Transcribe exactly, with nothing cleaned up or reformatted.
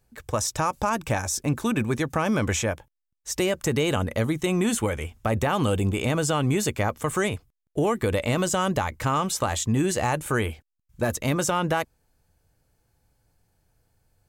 plus top podcasts included with your Prime membership. Stay up to date on everything newsworthy by downloading the Amazon Music app for free or go to amazon.com slash news ad free. That's Amazon dot com.